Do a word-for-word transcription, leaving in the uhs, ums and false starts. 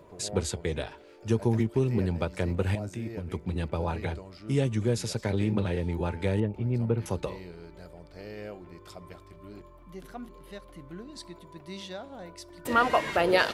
bersepeda. Jokowi pun menyempatkan berhenti untuk menyapa warga. Ia juga sesekali melayani warga yang ingin berfoto. Mam, kok banyak